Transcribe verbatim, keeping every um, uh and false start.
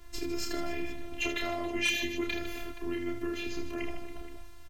in the sky, Chaka wished he would have remembered his umbrella.